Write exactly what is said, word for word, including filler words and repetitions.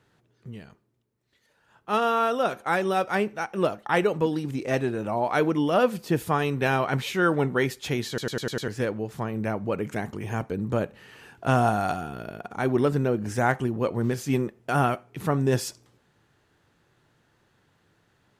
Yeah. Uh, look, I love, I, I look, I don't believe the edit at all. I would love to find out. I'm sure when Race Chaser says it, we'll find out what exactly happened, but, uh, I would love to know exactly what we're missing, uh, from this